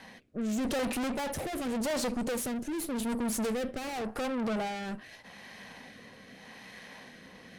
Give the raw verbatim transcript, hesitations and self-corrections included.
je calculais pas trop, enfin je veux dire j'écoutais sans plus, mais je me considérais pas comme dans la